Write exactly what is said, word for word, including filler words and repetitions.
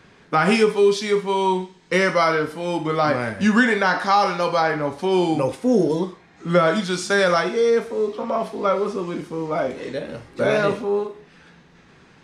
Like, he a fool, she a fool, everybody a fool, but like, man, you really not calling nobody no fool. No fool. Like, you just saying like, yeah, fool, come on, fool, like, what's up with the fool? Like, hey, damn. Damn, fool.